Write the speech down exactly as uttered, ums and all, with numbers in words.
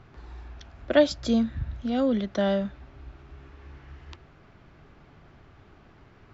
прости я улетаю